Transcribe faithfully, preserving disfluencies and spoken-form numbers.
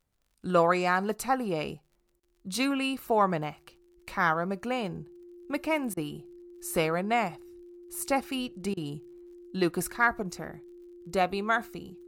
Lorianne Letellier, Julie Formanek, Cara McGlynn, Mackenzie, Sarah Neff, Steffi D, Lucas Carpenter, Debbie Murphy,